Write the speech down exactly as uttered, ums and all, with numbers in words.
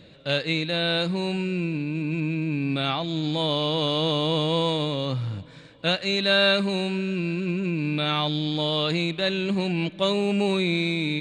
أإله مع الله أإله مع الله بل هم قوم